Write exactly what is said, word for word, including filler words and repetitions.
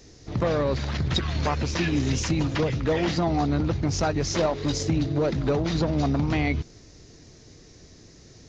Pearls, check prophecies and see what goes on, and look inside yourself and see what goes on. The man